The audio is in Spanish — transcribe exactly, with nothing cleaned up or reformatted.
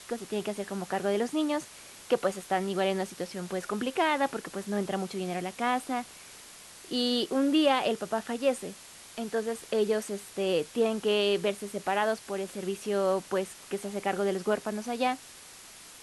se tiene que hacer como cargo de los niños, que pues están igual en una situación pues complicada, porque pues no entra mucho dinero a la casa. Y un día el papá fallece, entonces ellos este tienen que verse separados por el servicio pues que se hace cargo de los huérfanos allá.